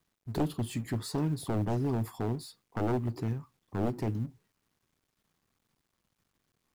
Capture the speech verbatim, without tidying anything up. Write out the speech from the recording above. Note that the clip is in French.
D'autres succursales sont basées en France, en Angleterre, en Italie.